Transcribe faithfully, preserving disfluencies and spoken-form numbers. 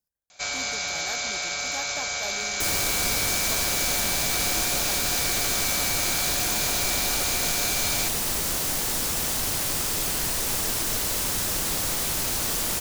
ती दुकानांत म्हजेर कित्याक तापताली?